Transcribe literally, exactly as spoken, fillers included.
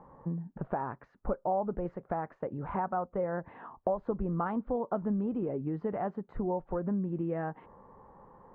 the facts, put all the basic facts that you have out there. Also be mindful of the media. Use it as a tool for the media.